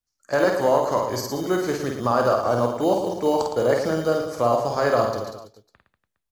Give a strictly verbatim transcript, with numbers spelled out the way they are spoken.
Alec Walker ist unglücklich mit Maida, einer durch und durch berechnenden Frau, verheiratet.